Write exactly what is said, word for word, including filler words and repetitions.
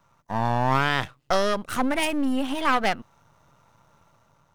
อ๋อ เออ เขาไม่ได้มีให้เราแบบ